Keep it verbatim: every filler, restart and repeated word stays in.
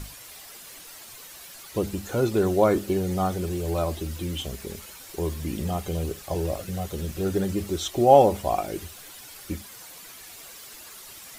But because they're white, they're not going to be allowed to do something, or be not going to allow, not going to, they're going to get disqualified